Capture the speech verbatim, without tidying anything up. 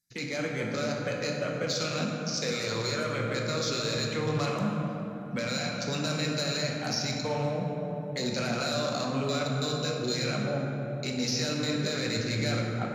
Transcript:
que claro, que todas estas personas se les hubiera respetado sus derechos humanos, ¿verdad? Fundamentales, así como el traslado a un lugar donde pudiéramos inicialmente verificar